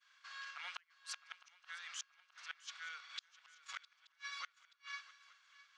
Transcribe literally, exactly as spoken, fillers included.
A montanha russa, a montanha russa, tivemos que. Foi. Foi. Foi.